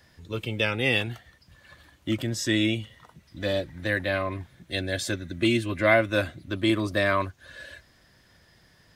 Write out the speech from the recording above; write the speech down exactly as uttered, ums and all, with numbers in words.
Looking down in, you can see that they're down in there so that the bees will drive the, the beetles down.